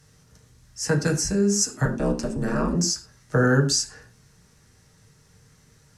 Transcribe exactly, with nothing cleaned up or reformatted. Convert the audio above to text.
Sentences are built of nouns, verbs,